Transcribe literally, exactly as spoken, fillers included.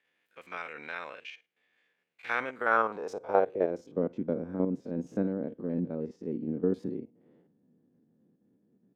of modern knowledge. Common Ground is a podcast brought to you by the Howland Stein Center at Grand Valley State University.